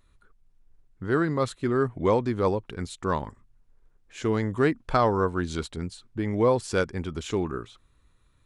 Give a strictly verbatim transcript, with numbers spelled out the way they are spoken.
Very muscular, well-developed, and strong, showing great power of resistance, being well set into the shoulders.